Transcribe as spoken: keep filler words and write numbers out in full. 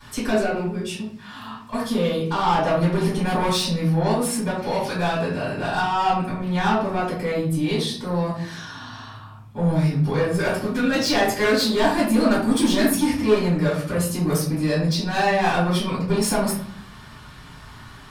Тика заново еще. Окей. А, да, у меня были такие нарощенные волосы до попы, да-да-да. А у меня была такая идея, что... Ой, бой, откуда начать? Короче, я ходила на кучу женских тренингов, прости господи, начиная... В общем, были самые...